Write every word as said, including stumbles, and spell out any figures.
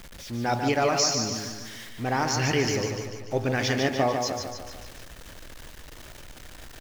Nabírala sníh, mráz hryzl obnažené palce.